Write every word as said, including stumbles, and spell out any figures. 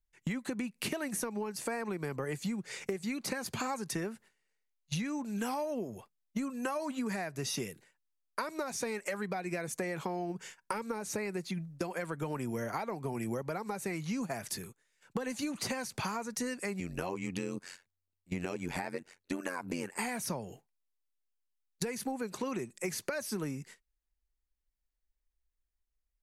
You could be killing someone's family member. If you if you test positive, you know, you know you have the shit. I'm not saying everybody got to stay at home. I'm not saying that you don't ever go anywhere. I don't go anywhere, but I'm not saying you have to. But if you test positive and you know you do, you know you have it, do not be an asshole. J Smooth included, especially